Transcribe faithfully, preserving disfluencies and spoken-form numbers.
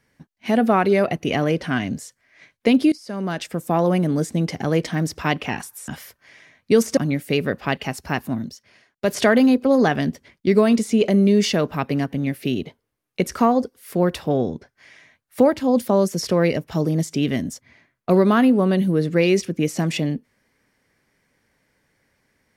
head of audio at the L A Times. Thank you so much for following and listening to L A Times podcasts. You'll still on your favorite podcast platforms, but starting April eleventh, you're going to see a new show popping up in your feed. It's called Foretold. Foretold follows the story of Paulina Stevens, a Romani woman who was raised with the assumption